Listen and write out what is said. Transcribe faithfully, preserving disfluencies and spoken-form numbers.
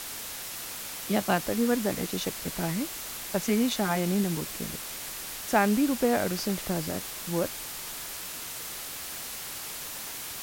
या पातळीवर जाण्याची शक्यता आहे, असेही शहा यांनी नमूद केले. चांदी रुपये अडुसष्ट हजार वर